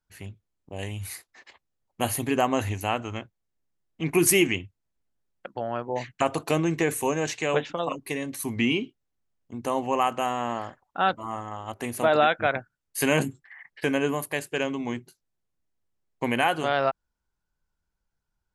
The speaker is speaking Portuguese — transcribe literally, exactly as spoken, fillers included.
Enfim, vai. Dá sempre dar umas risadas, né? Inclusive, É bom, é bom. tá tocando o interfone, eu acho que é o Pode falar. pessoal querendo subir. Então eu vou lá dar, Ah, dar atenção vai pra lá, eles. cara. Senão, senão eles vão ficar esperando muito. Combinado? Vai lá.